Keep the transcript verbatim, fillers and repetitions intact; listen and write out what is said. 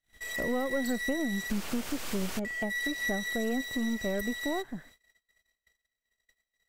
But what were her feelings when she perceived that every self lay empty and bare before her?